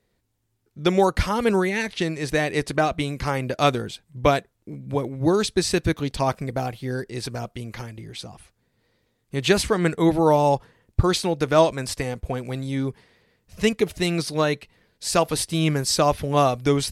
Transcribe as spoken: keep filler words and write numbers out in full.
the more common reaction is that it's about being kind to others. But what we're specifically talking about here is about being kind to yourself. You know, just from an overall personal development standpoint, when you think of things like self-esteem and self-love, those